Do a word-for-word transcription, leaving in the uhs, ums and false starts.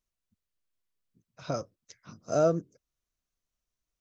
हाँ। अम